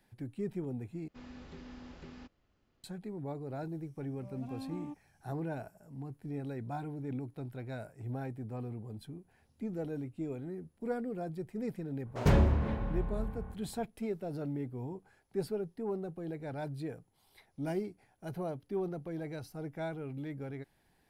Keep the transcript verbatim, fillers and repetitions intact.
त्यो के थियो भनेदेखि साठी मा भएको राजनीतिक परिवर्तनपछि हाम्रा म तिनीहरूलाई बाह्र बुँदे लोकतन्त्रका हिमायती दलहरू भन्छु। ती दलले के हो भने पुरानो राज्य थिँदै थिएन नेपाल। नेपाल त त्रिसठी यता जन्मिएको हो। त्यसबाट त्योभन्दा पहिलाका राज्यलाई अथवा त्योभन्दा पहिलाका सरकारहरूले गरेका